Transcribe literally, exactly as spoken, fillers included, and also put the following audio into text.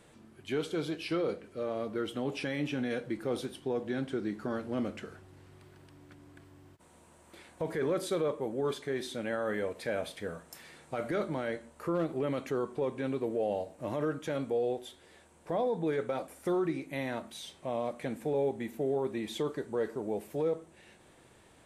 just as it should. Uh, there's no change in it because it's plugged into the current limiter. Okay, let's set up a worst case scenario test here. I've got my current limiter plugged into the wall, one hundred ten volts, probably about thirty amps uh, can flow before the circuit breaker will flip.